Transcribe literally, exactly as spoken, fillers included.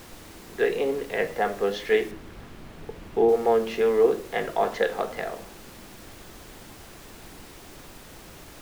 The Inn at Temple Street, Old Monkfield Road and Orchard Hotel.